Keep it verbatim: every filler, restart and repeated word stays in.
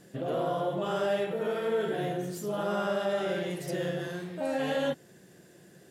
and all my burdens lighten.